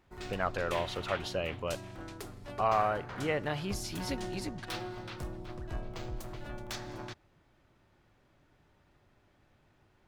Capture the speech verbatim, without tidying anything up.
been out there at all, so it's hard to say. But uh, yeah, now he's he's a he's a.